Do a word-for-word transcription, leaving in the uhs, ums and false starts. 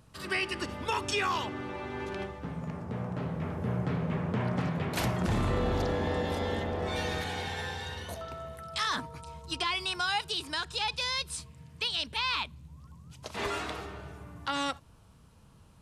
Activated Mokyo! Oh, you got any more of these Mokyo dudes? They ain't bad. Uh...